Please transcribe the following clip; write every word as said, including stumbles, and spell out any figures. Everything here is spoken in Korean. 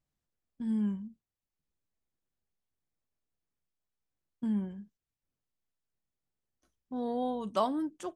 음, 음. 어, 나는 좀